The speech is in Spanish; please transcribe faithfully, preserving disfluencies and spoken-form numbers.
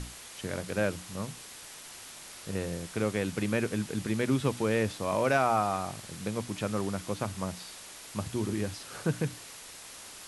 llegar a querer, ¿no? Eh, creo que el primer, el, el primer uso fue eso. Ahora vengo escuchando algunas cosas más, más turbias.